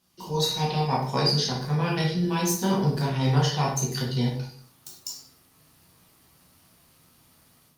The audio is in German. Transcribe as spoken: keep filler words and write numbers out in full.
Großvater war preußischer Kammerrechenmeister und Geheimer Staatssekretär.